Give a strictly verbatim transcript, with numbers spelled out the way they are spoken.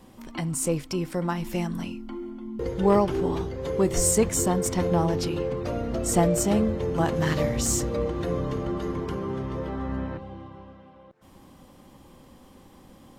and safety for my family. Whirlpool with Sixth Sense technology, sensing what matters.